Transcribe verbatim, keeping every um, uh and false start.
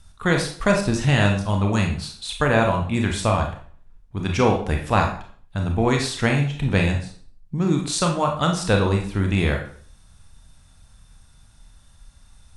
Chris pressed his hands on the wings, spread out on either side. With a jolt they flapped, and the boy's strange conveyance moved somewhat unsteadily through the air.